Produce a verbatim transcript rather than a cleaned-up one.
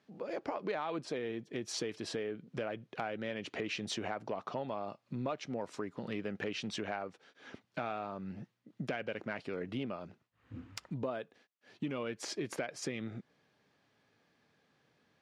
Probably, yeah, I would say it's safe to say that I, I manage patients who have glaucoma much more frequently than patients who have um, diabetic macular edema. But, you know, it's it's that same